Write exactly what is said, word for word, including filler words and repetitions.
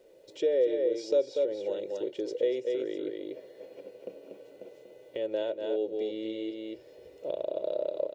J with substring length, which is A three, and that will be uh,